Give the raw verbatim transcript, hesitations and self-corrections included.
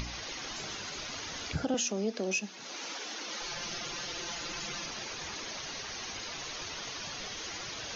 Хорошо, я тоже.